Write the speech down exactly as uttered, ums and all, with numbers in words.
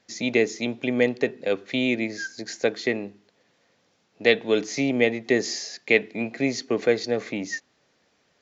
it has implemented a fee restriction that will see mediators get increased professional fees